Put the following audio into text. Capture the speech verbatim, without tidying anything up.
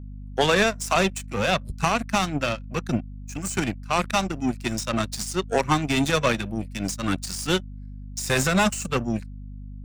olaya sahip çıkıyor. Ya Tarkan da, bakın şunu söyleyeyim, Tarkan da bu ülkenin sanatçısı, Orhan Gencebay da bu ülkenin sanatçısı, Sezen Aksu da bu